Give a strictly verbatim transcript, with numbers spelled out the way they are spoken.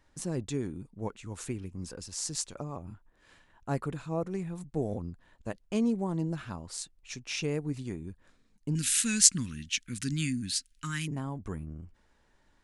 as I do what your feelings as a sister are, I could hardly have borne that anyone in the house should share with you in the first knowledge of the news I now bring.